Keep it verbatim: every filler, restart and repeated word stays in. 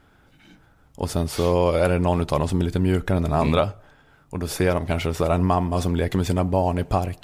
Och sen så är det någon utav dem som är lite mjukare än den andra. Mm. Och då ser de kanske så här en mamma som leker med sina barn i parken.